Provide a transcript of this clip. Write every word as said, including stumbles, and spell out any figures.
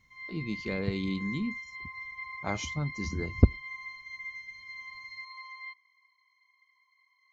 Ideg ara yillit ɛecra n tezlatin.